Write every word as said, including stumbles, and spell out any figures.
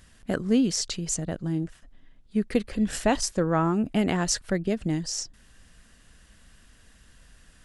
"At least," he said at length, "you could confess the wrong and ask forgiveness."